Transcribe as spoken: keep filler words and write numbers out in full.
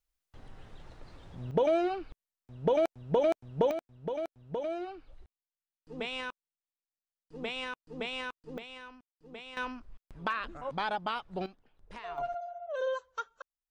Boom, boom, boom, boom, boom, boom. Bam, bam, bam, bam, bam. Bop, bada bop, boom, pow.